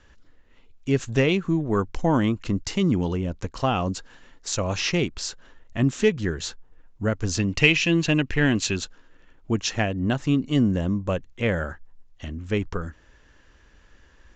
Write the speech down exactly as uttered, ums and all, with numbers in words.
If they who were poring continually at the clouds saw shapes and figures, representations and appearances, which had nothing in them but air and vapour.